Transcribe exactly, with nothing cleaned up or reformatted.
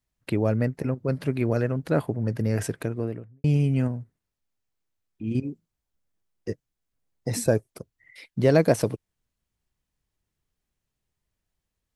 Que igualmente lo encuentro que igual era un trabajo, porque me tenía que hacer cargo de los niños y... eh, exacto. Ya la casa,